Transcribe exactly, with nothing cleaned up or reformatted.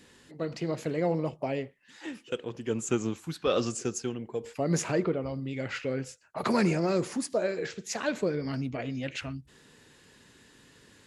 beim Thema Verlängerung noch bei. Ich hatte auch die ganze Zeit so Fußballassoziation im Kopf. Vor allem ist Heiko dann auch mega stolz. Aber guck mal, die haben eine Fußball-Spezialfolge, machen die beiden jetzt schon.